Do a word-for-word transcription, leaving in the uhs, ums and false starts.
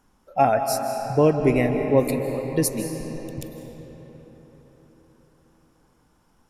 Arts, Bird began working for Disney.